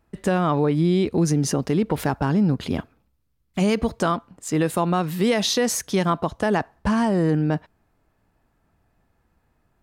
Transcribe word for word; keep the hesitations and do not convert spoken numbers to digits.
à envoyer aux émissions télé pour faire parler de nos clients. Et pourtant, c'est le format V H S qui remporta la palme